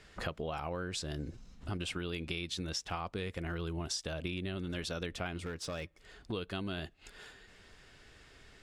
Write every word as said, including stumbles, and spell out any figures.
a couple hours and I'm just really engaged in this topic and I really want to study, you know, and then there's other times where it's like, look, I'm a,